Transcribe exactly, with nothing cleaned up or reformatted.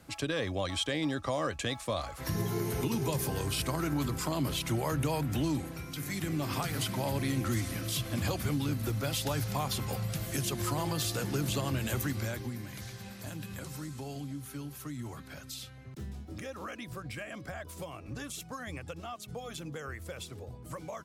Today while you stay in your car at Take Five. Blue Buffalo started with a promise to our dog Blue to feed him the highest quality ingredients and help him live the best life possible. It's a promise that lives on in every bag we make and every bowl you fill for your pets. Get ready for jam-packed fun this spring at the Knott's Boysenberry Festival. From March